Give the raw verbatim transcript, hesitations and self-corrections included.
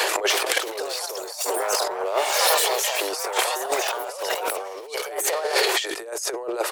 Moi j'ai plutôt une histoire de cinéma à ce moment-là, puis c'est un film, j'étais assez loin de la